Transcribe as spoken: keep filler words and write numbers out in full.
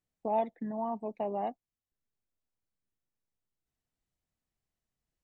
Claro que não há volta a dar.